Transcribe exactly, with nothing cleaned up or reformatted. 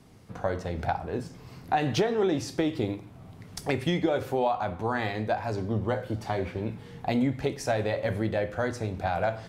protein powders. And generally speaking, if you go for a brand that has a good reputation and you pick, say, their everyday protein powder,